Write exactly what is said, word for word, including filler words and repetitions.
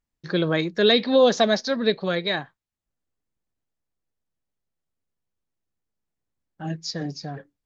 बिल्कुल भाई। तो लाइक वो सेमेस्टर ब्रेक हुआ है क्या? अच्छा अच्छा।